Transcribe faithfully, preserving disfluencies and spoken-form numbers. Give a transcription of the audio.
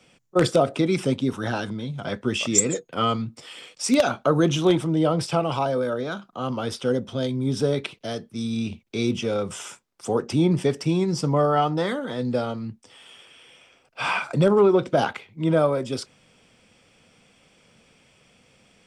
First off, Kitty, thank you for having me. I appreciate it. Um, so yeah, originally from the Youngstown, Ohio area. Um, I started playing music at the age of fourteen, fifteen, somewhere around there. And um, I never really looked back. You know, it just